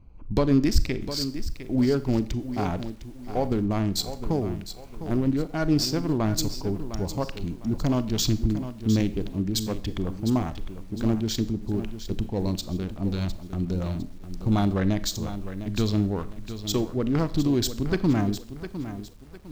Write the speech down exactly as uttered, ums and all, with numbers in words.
But in this case, but in this case we are going to add other lines of code. And when you're adding several lines of code to a hotkey, you cannot just simply make it in this particular format. You cannot just simply put the two colons and the, and the, and the um, command right next to it. It doesn't work. So what you have to do is put the command,